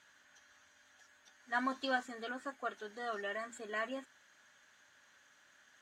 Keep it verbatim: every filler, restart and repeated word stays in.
La motivación de los acuerdos de doble arancelaria